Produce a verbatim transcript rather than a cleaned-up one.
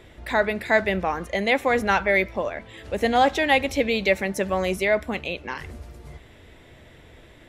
carbon-carbon bonds and therefore is not very polar, with an electronegativity difference of only zero point eight nine.